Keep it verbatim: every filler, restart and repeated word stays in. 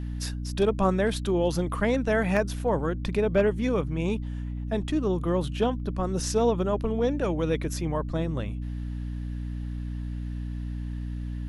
stood upon their stools and craned their heads forward to get a better view of me, and two little girls jumped upon the sill of an open window where they could see more plainly.